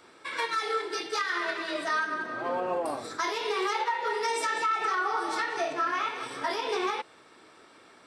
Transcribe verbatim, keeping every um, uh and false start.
मालूम कि क्या है निजाम। अरे नहर पर तुमने सब क्या जाओ हम देखा है। अरे नहर